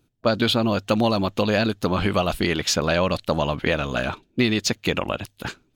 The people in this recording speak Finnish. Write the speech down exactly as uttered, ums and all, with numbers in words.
Päätyy sanoa, että molemmat oli älyttömän hyvällä fiiliksellä ja odottavalla mielellä ja niin itsekin olen, että